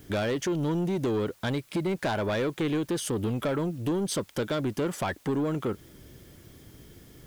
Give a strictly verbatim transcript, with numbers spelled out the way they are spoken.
गाळेच्यो नोंदी दवर आनी कितें कारवायो केल्यो तें सोदून काडूंक दोन सप्तकां भितर फाटपुरवण कर.